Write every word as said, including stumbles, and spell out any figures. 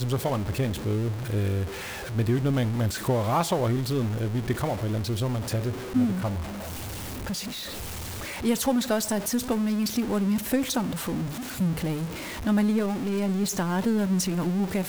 så får man en parkeringsbøde. Øh, men det er jo ikke noget, man, man skal gå og rase over hele tiden. Øh, det kommer på et eller andet tid, så må man tage det, når mm. det kommer. Præcis. Jeg tror måske også, der er et tidspunkt i ens liv, hvor det er mere følsomt at få en klage. Når man lige er ung læge og lige startet, og man tænker, uh, kan jeg